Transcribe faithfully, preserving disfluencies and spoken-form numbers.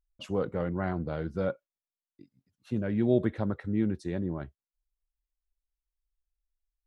work going round though that, you know, you all become a community anyway.